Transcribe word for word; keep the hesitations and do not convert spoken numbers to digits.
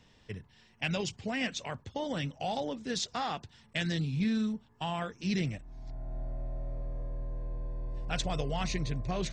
And those plants are pulling all of this up, and then you are eating it. That's why the Washington Post